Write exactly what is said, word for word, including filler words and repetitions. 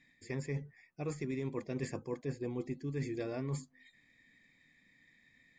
costarricense ha recibido importantes aportes de multitud de ciudadanos